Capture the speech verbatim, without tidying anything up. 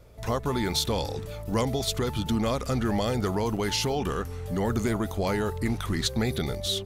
Properly installed, rumble strips do not undermine the roadway shoulder, nor do they require increased maintenance.